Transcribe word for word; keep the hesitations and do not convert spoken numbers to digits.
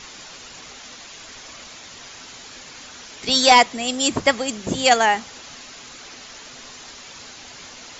Приятно иметь с тобой дело.